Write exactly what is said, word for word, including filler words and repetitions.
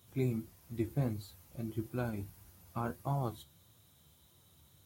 Claim, defense, and reply are asked.